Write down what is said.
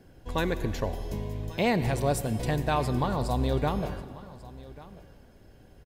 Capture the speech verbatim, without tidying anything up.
climate control, and has less than ten thousand miles on the odometer.